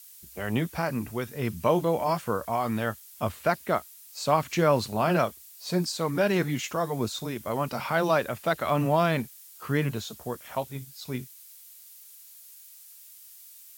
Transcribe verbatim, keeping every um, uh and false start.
their new patent with a BOGO offer on their Effeka soft gels lineup. Since so many of you struggle with sleep, I want to highlight Effeka Unwind, created to support healthy sleep.